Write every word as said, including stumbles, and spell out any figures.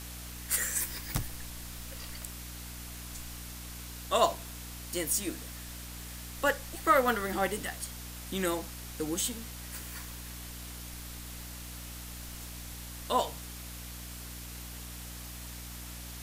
Oh, didn't see you there. But you're probably wondering how I did that. You know, the whooshing. Oh.